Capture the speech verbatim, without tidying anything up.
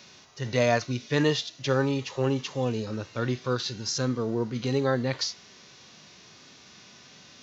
Today, as we finished Journey twenty twenty on the thirty-first of December, we're beginning our next